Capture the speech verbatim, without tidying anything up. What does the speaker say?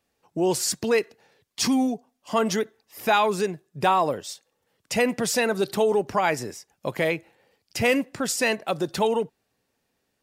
will split two hundred thousand dollars. ten percent of the total prizes, okay? ten percent of the total